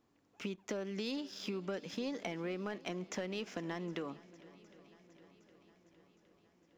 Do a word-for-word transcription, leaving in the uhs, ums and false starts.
Peter Lee, Hubert Hill and Raymond Anthony Fernando.